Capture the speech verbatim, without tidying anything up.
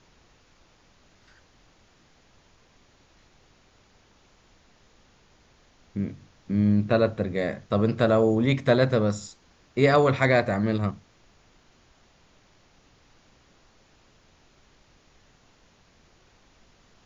م- م- تلات ارجاء. طب انت لو ليك تلاتة بس، ايه اول حاجة هتعملها؟